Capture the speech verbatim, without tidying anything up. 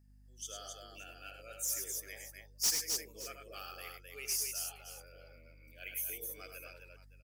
usa una narrazione secondo la quale questa eh, riforma della, della